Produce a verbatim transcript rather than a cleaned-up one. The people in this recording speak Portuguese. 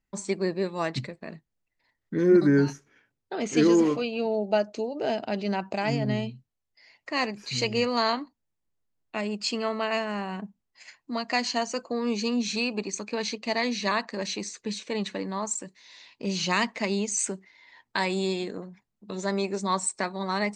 Consigo beber vodka, cara. Meu Não dá. Deus. Não, esses dias eu fui Eu em Ubatuba, ali na praia, né? hum, Cara, cheguei sim. lá, aí tinha uma, uma cachaça com gengibre, só que eu achei que era jaca, eu achei super diferente. Falei, nossa, é jaca isso? Aí o- os amigos nossos que estavam lá, né?